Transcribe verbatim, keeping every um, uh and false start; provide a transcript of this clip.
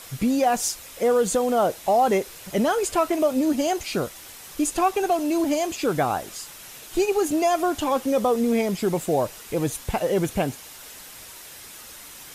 B S Arizona audit, and now he's talking about New Hampshire. He's talking about New Hampshire, guys. He was never talking about New Hampshire before. It was, it was Pence.